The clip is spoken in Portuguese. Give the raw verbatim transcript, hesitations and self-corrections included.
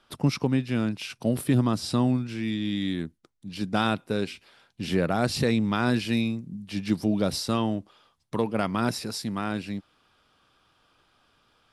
com os comediantes, confirmação de, de datas, gerasse a imagem de divulgação, programasse essa imagem.